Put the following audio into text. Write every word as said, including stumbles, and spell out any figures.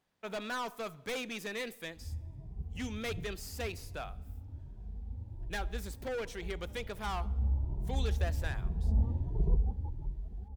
of the mouth of babies and infants, you make them say stuff. Now, this is poetry here, but think of how foolish that sounds.